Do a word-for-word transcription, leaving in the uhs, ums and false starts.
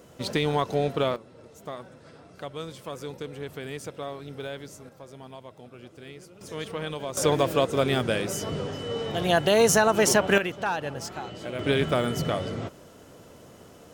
A gente tem uma compra, está acabando de fazer um termo de referência para em breve fazer uma nova compra de trens, principalmente para a renovação da frota da linha dez. A linha dez ela vai ser a prioritária nesse caso? Ela é prioritária nesse caso.